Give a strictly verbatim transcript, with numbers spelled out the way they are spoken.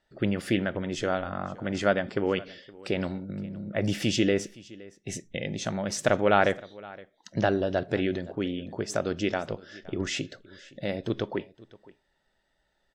Quindi un film, come diceva, come dicevate anche voi, che non, è difficile es, eh, diciamo estrapolare dal, dal periodo in cui, in cui è stato girato e uscito. È tutto qui.